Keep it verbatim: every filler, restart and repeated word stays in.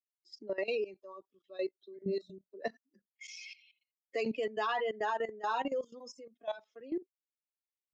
não é? Então aproveito mesmo para... Tenho que andar, andar, andar, eles vão sempre à frente.